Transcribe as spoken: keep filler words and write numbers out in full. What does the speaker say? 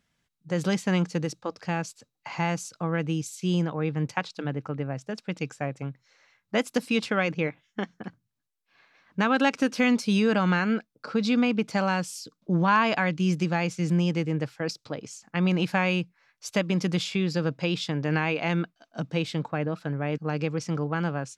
that's listening to this podcast has already seen or even touched a medical device. That's pretty exciting. That's the future right here. Now I'd like to turn to you, Roman. Could you maybe tell us why are these devices needed in the first place? I mean, if I step into the shoes of a patient, and I am a patient quite often, right? Like every single one of us,